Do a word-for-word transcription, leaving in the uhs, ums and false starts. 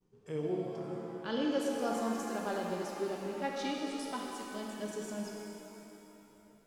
é outra. Além da situação dos trabalhadores por aplicativos, os participantes das sessões